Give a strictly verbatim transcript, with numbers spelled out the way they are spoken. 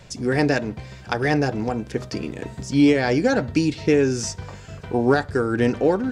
You ran that in, I ran that in one fifteen. Yeah, you gotta beat his record in order